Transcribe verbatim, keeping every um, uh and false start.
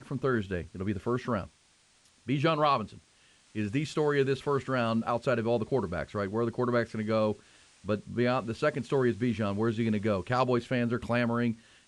from Thursday. It'll be the first round. Bijan Robinson is the story of this first round outside of all the quarterbacks, right? Where are the quarterbacks going to go? But beyond the second story is Bijan. Where's he going to go? Cowboys fans are clamoring.